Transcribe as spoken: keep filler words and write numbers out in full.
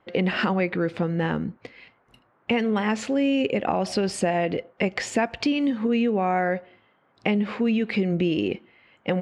in how I grew from them. And lastly, it also said accepting who you are and who you can be. And